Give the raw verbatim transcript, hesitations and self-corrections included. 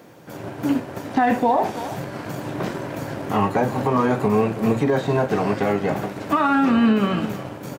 太鼓？あの外国のよくむき出しになってるおもちゃあるじゃん。ああ、うん。